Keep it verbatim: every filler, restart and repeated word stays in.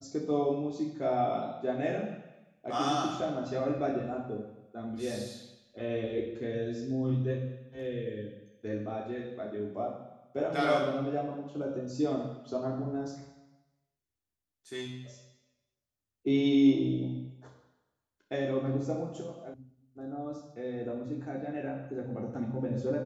que todo música llanera. Aquí se escucha Ah, demasiado el vallenato también, eh, que es muy de, eh, del Valle, Valledupar, pero a mí la verdad no claro, me llama mucho la atención, son algunas, sí. y, pero me gusta mucho, al menos eh, la música llanera, que se comparte también con Venezuela,